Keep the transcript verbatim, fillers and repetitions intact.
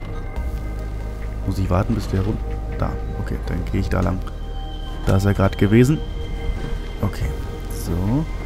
Muss ich warten, bis der runter... Da, okay, dann gehe ich da lang. Da ist er gerade gewesen. Okay, so.